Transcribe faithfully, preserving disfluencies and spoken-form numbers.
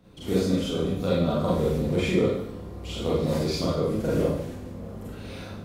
Jest tutaj na konkretny posiłek, przechodzący smakowitego.